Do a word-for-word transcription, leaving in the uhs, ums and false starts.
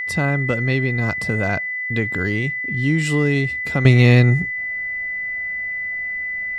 time, but maybe not to that degree. Usually coming in